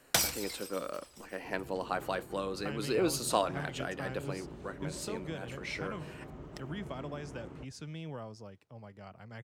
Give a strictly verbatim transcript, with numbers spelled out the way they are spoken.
I think it took a like a handful of high fly flows. It was it was a solid match. I, I definitely recommend seeing the match for sure. It revitalized that piece of me where I was like, oh my god, I'm actually